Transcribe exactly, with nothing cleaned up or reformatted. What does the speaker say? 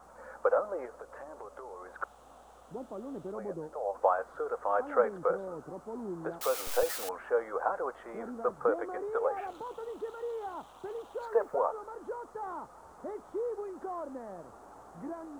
but only if the tambour door is installed by a certified tradesperson. This presentation will show you how to achieve the perfect installation. Step one.